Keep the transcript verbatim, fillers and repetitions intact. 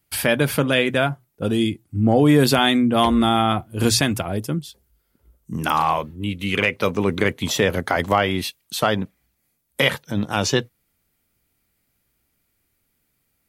verder verleden, dat die mooier zijn dan uh, recente items? Nou, niet direct, dat wil ik direct niet zeggen. Kijk, wij zijn echt een A Z